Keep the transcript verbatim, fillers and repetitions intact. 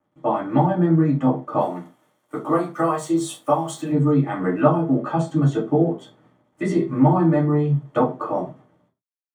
by my memory dot com. For great prices, fast delivery and reliable customer support, visit my memory dot com.